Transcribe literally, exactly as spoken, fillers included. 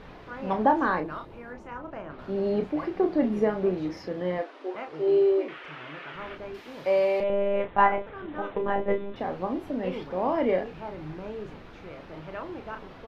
Não dá mais. E por que que eu tô dizendo isso, né? Porque é, parece que quanto mais a gente avança na história,